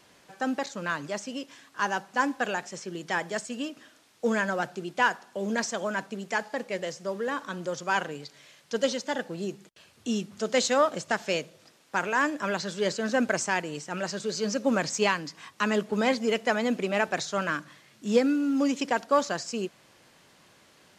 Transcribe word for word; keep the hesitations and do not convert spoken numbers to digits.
adaptant personal, ja sigui adaptant per l'accessibilitat, ja sigui una nova activitat o una segona activitat perquè desdobla amb dos barris. Tot això està recollit i tot això està fet parlant amb les associacions d'empresaris, amb les associacions de comerciants, amb el comerç directament en primera persona. I hem modificat coses, sí.